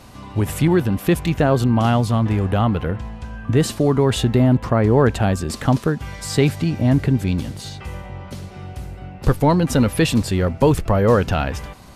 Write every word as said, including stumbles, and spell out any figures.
With fewer than fifty thousand miles on the odometer, this four-door sedan prioritizes comfort, safety, and convenience. Performance and efficiency are both prioritized.